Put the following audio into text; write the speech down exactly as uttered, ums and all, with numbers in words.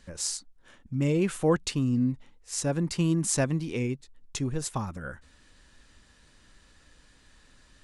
May fourteenth, seventeen seventy-eight, to his father.